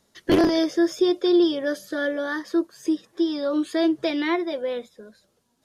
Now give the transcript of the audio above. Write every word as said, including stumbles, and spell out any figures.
Pero de esos siete libros sólo ha subsistido un centenar de versos.